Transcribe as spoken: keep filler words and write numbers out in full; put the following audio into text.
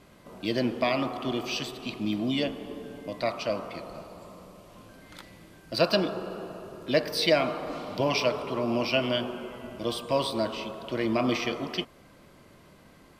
Jeden Pan, który wszystkich miłuje, otacza opieką. A zatem lekcja Boża, którą możemy rozpoznać i której mamy się uczyć,